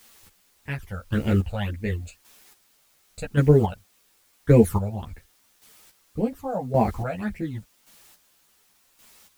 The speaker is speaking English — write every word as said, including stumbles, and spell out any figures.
after an unplanned binge. Tip number one, go for a walk. Going for a walk right after you've